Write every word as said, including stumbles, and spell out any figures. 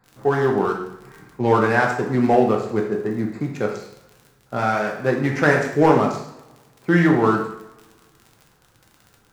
for your word, Lord, and ask that you mold us with it, that you teach us, uh, that you transform us through your word.